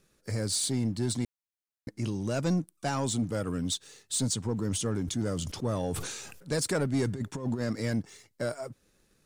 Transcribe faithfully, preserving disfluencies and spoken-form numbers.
has seen Disney eleven thousand veterans since the program started in two thousand twelve. That's got to be a big program, and uh,